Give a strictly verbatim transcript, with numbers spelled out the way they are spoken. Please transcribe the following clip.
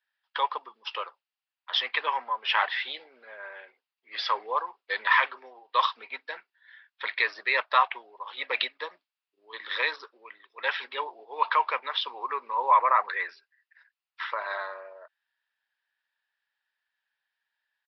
كوكب المشتري. عشان كده هم مش عارفين يصوروا لان حجمه ضخم جدا، فالجاذبيه بتاعته رهيبه جدا، والغاز والغلاف الجوي وهو كوكب نفسه بيقولوا ان هو عباره عن غاز. ف